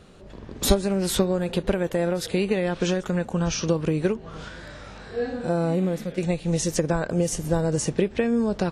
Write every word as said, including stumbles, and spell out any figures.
S obzirom da su ovo neke prve te evropske igre, ja priželjkujem neku našu dobru igru. E, imali smo tih nekih mjesec dana, mjesec dana da se pripremimo, tako